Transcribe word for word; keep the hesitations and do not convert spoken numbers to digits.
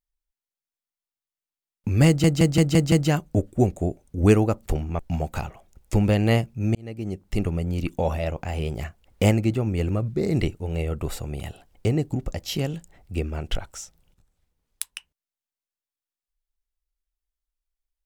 Meja Okuonko weroga thum mokalo. Thumbene mine gi nyithindo manyiri ohero ahinya. En gi jomiel ma bende ong'eyo duso miel. En e grup achiel gi Mantrax.